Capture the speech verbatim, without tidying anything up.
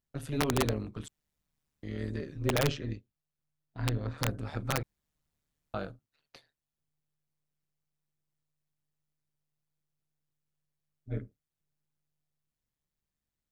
ألف ليلة وليلة لأم كلثوم. دي, دي العشق دي. أيوه كنت بحبها جدا. أيوه. أيوه.